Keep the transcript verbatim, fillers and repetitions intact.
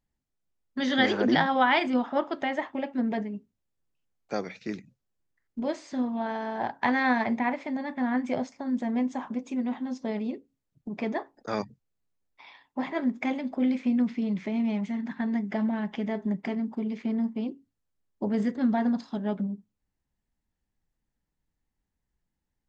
مش مش غريب، لا غريب؟ هو عادي، هو حوار كنت عايزه احكي لك من بدري. طب احكي لي. بص هو، انا انت عارف ان انا كان عندي اصلا زمان صاحبتي من واحنا صغيرين وكده، اه. واحنا بنتكلم كل فين وفين، فاهم يعني؟ مثلا دخلنا الجامعه كده بنتكلم كل فين وفين، وبالذات من بعد ما اتخرجنا.